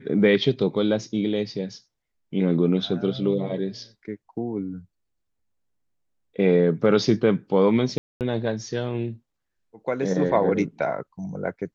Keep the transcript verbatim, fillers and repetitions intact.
De hecho, tocó en las iglesias y en algunos otros Ah, lugares. qué cool. Eh, pero si te puedo mencionar una canción, ¿Cuál es tu eh, favorita? Como la que